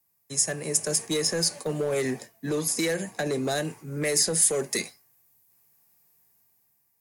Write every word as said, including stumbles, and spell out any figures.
Utilizan estas piezas como el luthier alemán Mezzo Forte.